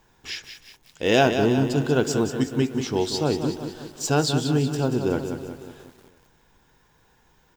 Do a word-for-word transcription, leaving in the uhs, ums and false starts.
Eğer boynunu takarak sana hükmetmiş olsaydı, sen sözüme itaat ederdin.